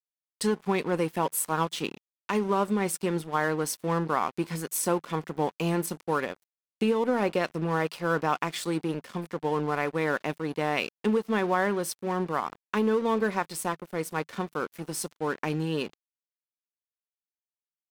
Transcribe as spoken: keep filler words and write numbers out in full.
to the point where they felt slouchy. I love my Skims wireless form bra because it's so comfortable and supportive. The older I get, the more I care about actually being comfortable in what I wear every day. And with my wireless form bra, I no longer have to sacrifice my comfort for the support I need.